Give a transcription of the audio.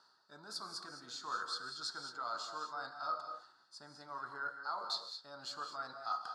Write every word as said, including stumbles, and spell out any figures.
And this one's going to be shorter, so we're just going to draw a short line up. Same thing over here, out, and a short line up.